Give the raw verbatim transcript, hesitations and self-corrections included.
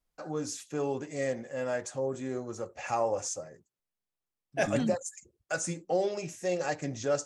was filled in and I told you it was a Paula site. Like that's that's the only thing I can just